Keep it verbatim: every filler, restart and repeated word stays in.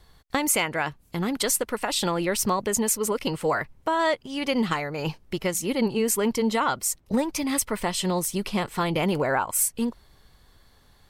I'm Sandra, and I'm just the professional your small business was looking for. But you didn't hire me because you didn't use LinkedIn Jobs. LinkedIn has professionals you can't find anywhere else. In-